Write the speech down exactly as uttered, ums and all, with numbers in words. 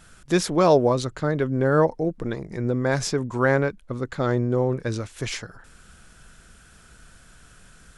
This well was a kind of narrow opening in the massive granite of the kind known as a fissure.